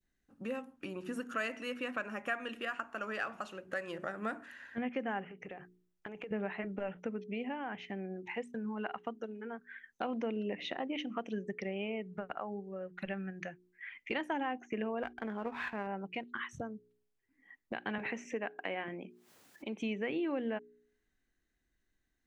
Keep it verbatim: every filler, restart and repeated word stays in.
بيها يعني في ذكريات ليا فيها، فانا هكمل فيها حتى لو هي اوحش من التانية، فاهمة؟ انا كده على فكرة، انا كده بحب ارتبط بيها عشان بحس ان هو لا، افضل ان انا افضل في الشقة دي عشان خاطر الذكريات بقى وكلام من ده. في ناس على عكسي اللي هو لا، انا هروح آه، مكان احسن. لا انا بحس لا يعني. انتي زيي ولا؟